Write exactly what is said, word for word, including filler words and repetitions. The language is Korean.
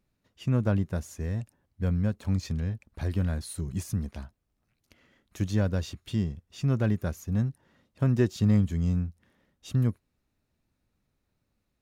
히노달리다스의 몇몇 정신을 발견할 수 있습니다. 주지하다시피 히노달리다스는 현재 진행 중인 십육